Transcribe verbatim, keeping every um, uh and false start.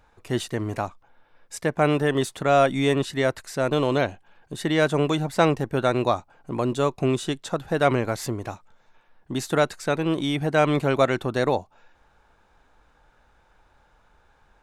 게시됩니다. 스테판 데 미스투라 유엔 시리아 특사는 오늘 시리아 정부 협상 대표단과 먼저 공식 첫 회담을 갖습니다. 미스투라 특사는 이 회담 결과를 토대로